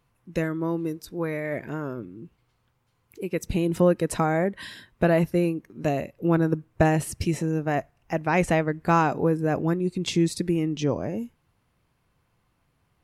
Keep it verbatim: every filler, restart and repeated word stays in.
there are moments where um, it gets painful, it gets hard. But I think that one of the best pieces of a- advice I ever got was that, one, you can choose to be in joy.